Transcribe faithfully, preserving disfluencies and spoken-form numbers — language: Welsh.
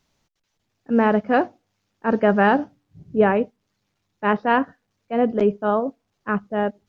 America, ar gyfer, iaith, bellach, genedlaethol, ateb.